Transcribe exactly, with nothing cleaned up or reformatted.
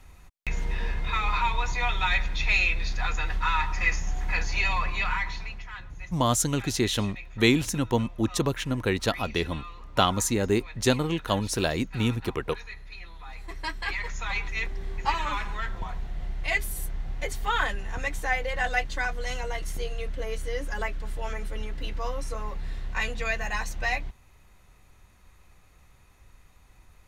How, how was your life changed as an artist? Because you're, you're actually transitioning. മാസങ്ങൾക്ക് ശേഷം വെയിൽസിനൊപ്പം ഉച്ചഭക്ഷണം കഴിച്ച അദ്ദേഹം താമസിയാതെ general കൗൺസിലായി നിയമിക്കപ്പെട്ടു. It's fun. I'm excited. I like traveling. I like seeing new places. I like performing for new people. So I enjoy that aspect.